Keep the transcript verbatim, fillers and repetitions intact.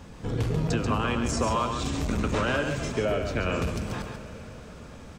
Divine sauce and the bread, get out of town.